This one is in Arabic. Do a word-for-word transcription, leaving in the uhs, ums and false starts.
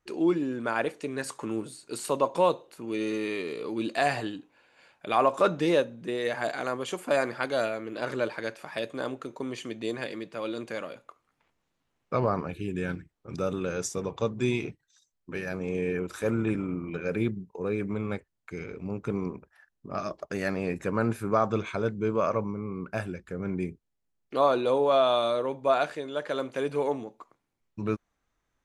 تقول معرفة الناس كنوز، الصداقات و... والأهل، العلاقات ديت دي ح- أنا بشوفها يعني حاجة من أغلى الحاجات في حياتنا، ممكن نكون مش مدينها قيمتها، ولا أنت إيه رأيك؟ طبعا اكيد يعني ده الصداقات دي يعني بتخلي الغريب قريب منك. ممكن آه، يعني كمان في بعض الحالات بيبقى اقرب من اهلك كمان ليه. اه، اللي هو رب أخ لك لم تلده أمك.